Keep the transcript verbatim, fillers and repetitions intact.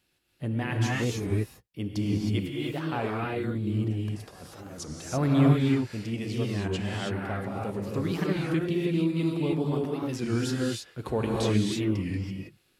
and match with, with Indeed. If you need to hire Indeed, as I'm telling you, Indeed is your matching hiring platform with over three hundred fifty million global monthly visitors, according to Indeed.